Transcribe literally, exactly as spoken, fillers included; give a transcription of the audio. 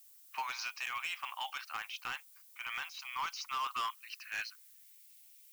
Volgens de theorie van Albert Einstein kunnen mensen nooit sneller dan het licht reizen.